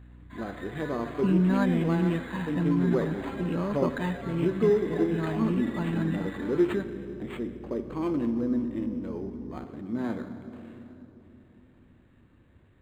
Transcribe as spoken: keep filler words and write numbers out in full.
là cứ head off, but we can laugh in two ways. Called Yuko Okami medical literature, actually quite common in women and no laughing matter.